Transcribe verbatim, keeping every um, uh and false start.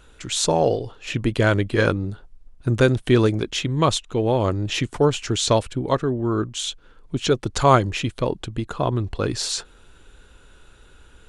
After Saul, she began again, and then feeling that she must go on, she forced herself to utter words which at the time she felt to be commonplace.